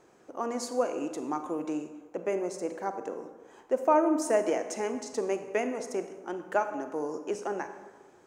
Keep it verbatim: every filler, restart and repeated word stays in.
On its way to Makurdi, the Benue State capital, the forum said the attempt to make Benue State ungovernable is unacceptable.